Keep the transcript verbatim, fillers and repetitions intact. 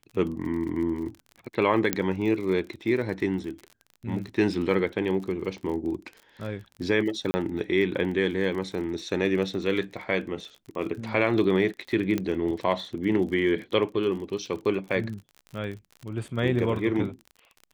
فم- حتى لو عندك جماهير كتيرة هتنزل، امم. ممكن تنزل درجة تانية، ممكن متبقاش موجود. ايوه. زي مثلا ايه الأندية اللي هي مثلا السنة دي، مثلا زي الاتحاد مثلا. ما الاتحاد امم. عنده جماهير كتير جدا ومتعصبين وبيحضروا كل الماتشات وكل حاجة. امم. ايوه، والاسماعيلي برضو والجماهير كده.